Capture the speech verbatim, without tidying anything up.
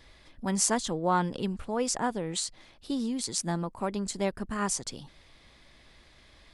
When such a one employs others, he uses them according to their capacity.